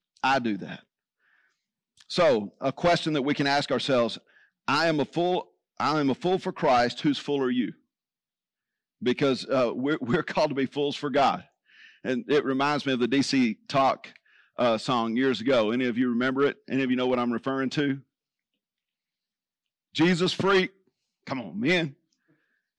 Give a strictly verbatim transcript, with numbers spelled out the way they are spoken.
I do that. So, a question that we can ask ourselves, I am a fool, I am a fool for Christ, whose fool are you? Because uh, we're, we're called to be fools for God. And it reminds me of the D C Talk uh, song years ago. Any of you remember it? Any of you know what I'm referring to? Jesus freak. Come on, men.